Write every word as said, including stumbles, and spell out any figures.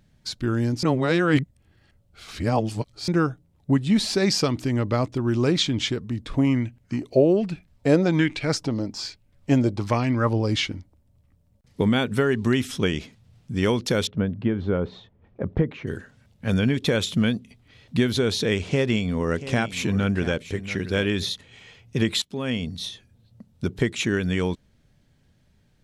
experience a very Cinder, would you say something about the relationship between the Old and the New Testaments in the divine revelation? Well, Matt, very briefly, the Old Testament gives us a picture, and the New Testament gives us a heading or a heading caption or a under caption that picture. Under that, that is, it explains the picture in the Old